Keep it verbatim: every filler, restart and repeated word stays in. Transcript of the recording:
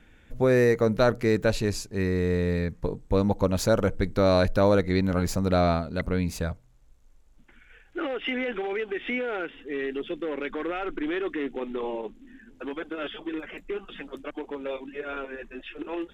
¿Puede contar qué detalles eh, po- podemos conocer respecto a esta obra que viene realizando la, la provincia? No, sí, bien, como bien decías, eh, nosotros recordar primero que cuando al momento de asumir la gestión nos encontramos con la unidad de detención once,